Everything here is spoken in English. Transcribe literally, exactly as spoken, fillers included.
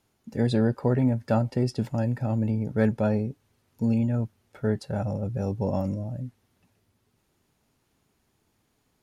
There is a recording of Dante's Divine Comedy read by Lino Pertell available online.